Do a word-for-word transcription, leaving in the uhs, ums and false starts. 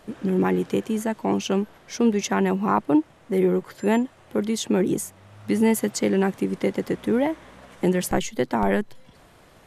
normaliteti i zakonshëm, shumë dyqane u hapën dhe u rikthyen përditshmërisë. Bizneset çelën aktivitetet e tyre, ndërsa qytetarët